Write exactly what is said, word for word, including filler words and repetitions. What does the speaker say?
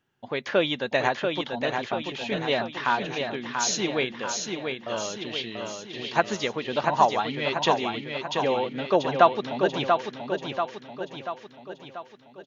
会特意的带他特意的带他去训练他，就是对于气味的气味的，呃，就是他自己也会觉得很好玩，因为这里有能够闻到不同的地方，不同的地方，不同的地方，不同的地方，不同的。